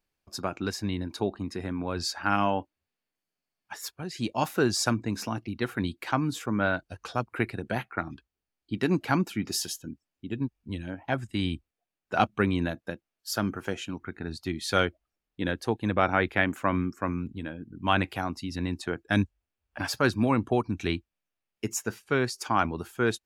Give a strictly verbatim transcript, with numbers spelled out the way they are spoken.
about listening and talking to him was how, I suppose, he offers something slightly different. He comes from a, a club cricketer background. He didn't come through the system. He didn't, you know, have the the upbringing that that some professional cricketers do. So, you know, talking about how he came from from you know minor counties and into it, and, and I suppose more importantly, it's the first time or the first